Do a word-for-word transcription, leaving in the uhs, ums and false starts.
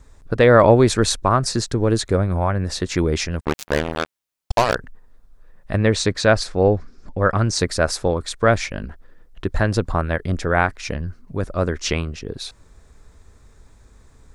but they are always responses to what is going on in the situation of which they are part, and their successful or unsuccessful expression depends upon their interaction with other changes.